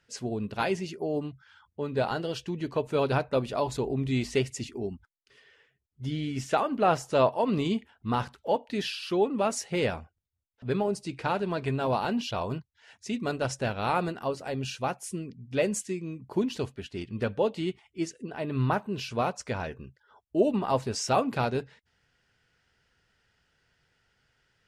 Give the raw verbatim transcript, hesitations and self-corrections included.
zweiunddreißig Ohm und der andere Studio-Kopfhörer, der hat, glaube ich, auch so um die sechzig Ohm. Die Sound Blaster Omni macht optisch schon was her. Wenn wir uns die Karte mal genauer anschauen, sieht man, dass der Rahmen aus einem schwarzen, glänzigen Kunststoff besteht und der Body ist in einem matten Schwarz gehalten. Oben auf der Soundkarte